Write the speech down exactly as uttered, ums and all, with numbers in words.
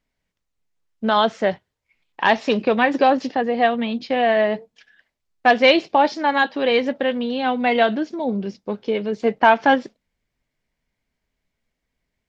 Nossa, assim, o que eu mais gosto de fazer realmente é fazer esporte na natureza, para mim é o melhor dos mundos, porque você tá fazendo.